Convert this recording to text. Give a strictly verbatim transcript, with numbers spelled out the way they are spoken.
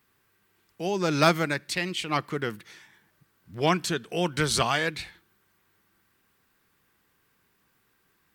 all the love and attention I could have wanted or desired.